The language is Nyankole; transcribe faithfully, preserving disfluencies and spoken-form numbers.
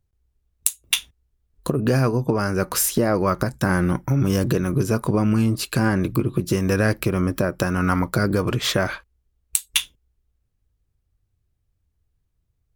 Kuruga aha rw'okubanza kusya rwa kataano omuyaga niguza kuba mwingi kandi gurikugyendera aha kilomita ataano na mukaaga buri shaaha.